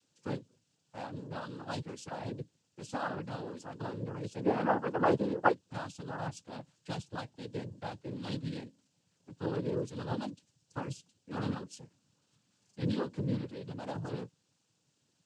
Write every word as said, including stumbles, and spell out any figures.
Like I said, the sourdoughs are hungry again, like past Alaska, just like they did back in ninety-eight. Before there's a moment, first, you're an answer. In your community, no matter who